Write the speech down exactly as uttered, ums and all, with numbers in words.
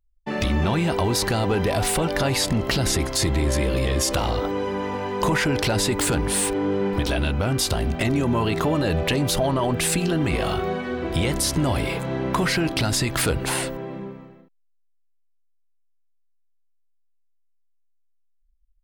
Die neue Ausgabe der erfolgreichsten Klassik-C D-Serie ist da. Kuschelklassik fünf mit Leonard Bernstein, Ennio Morricone, James Horner und vielen mehr. Jetzt neu. Kuschelklassik fünf.